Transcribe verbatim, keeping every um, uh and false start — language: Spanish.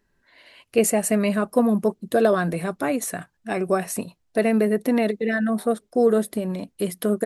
que se asemeja como un poquito a la bandeja paisa, algo así. Pero en vez de tener granos oscuros, tiene estos